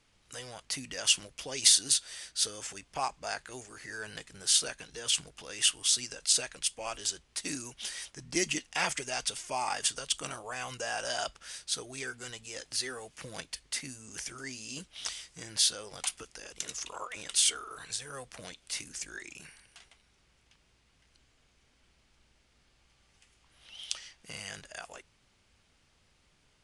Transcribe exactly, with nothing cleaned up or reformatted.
they want two decimal places. So if we pop back over here and in the second decimal place, we'll see that second spot is a two. The digit after that's a five, so that's going to round that up. So we are going to get zero point two three. And so let's put that in for our answer, zero point two three. And Alec.